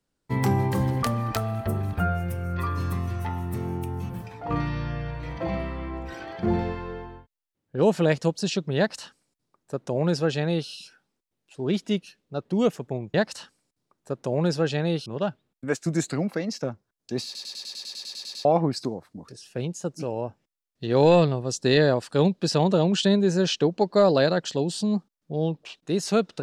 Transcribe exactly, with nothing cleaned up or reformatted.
Ja, vielleicht habt ihr es schon gemerkt. Der Ton ist wahrscheinlich so richtig naturverbunden. Merkt? Der Ton ist wahrscheinlich, oder? Weißt du, das Trumpfenster, das hast du aufgemacht. Das Fenster zu. Ja, na was der. Aufgrund besonderer Umstände ist das Stoppacker leider geschlossen und deshalb